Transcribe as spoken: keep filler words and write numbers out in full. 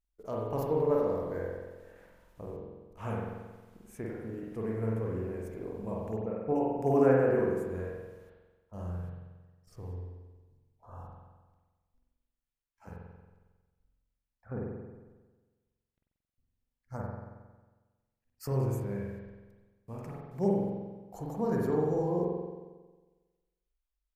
あのパソコンの中なので、あの、はい、正確にどれぐらいとは言えないですけど、まあ、膨大、膨大な量ですね。はい。そう。はい。はい。はい。そうですね。また、もう、ここまで情報